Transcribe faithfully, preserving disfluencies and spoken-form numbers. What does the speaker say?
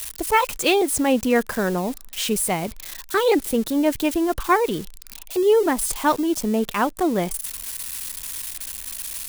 "The fact is, my dear Colonel," she said, "I am thinking of giving a party, and you must help me to make out the list."